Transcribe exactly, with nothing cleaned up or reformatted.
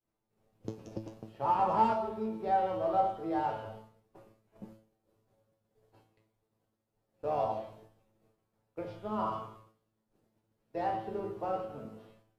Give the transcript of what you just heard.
स्वाभाविकी केवल क्रिया so Krishna, the absolute person,